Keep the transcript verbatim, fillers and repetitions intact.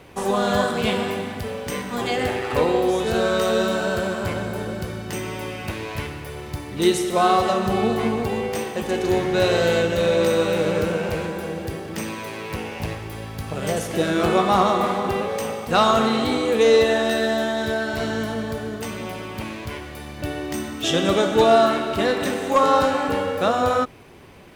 Voir rien, on est la cause. L'histoire d'amour était trop belle, presque un roman dans l'irréel. Je ne revois quelquefois comme